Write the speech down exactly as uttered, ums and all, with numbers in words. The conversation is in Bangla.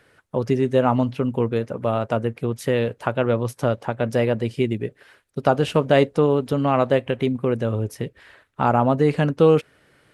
অতিথিদের আমন্ত্রণ করবে তা- বা তাদেরকে হচ্ছে থাকার ব্যবস্থা, থাকার জায়গা দেখিয়ে দিবে। তো তাদের সব দায়িত্বর জন্য আলাদা একটা টিম করে দেওয়া হয়েছে। আর আমাদের এখানে তো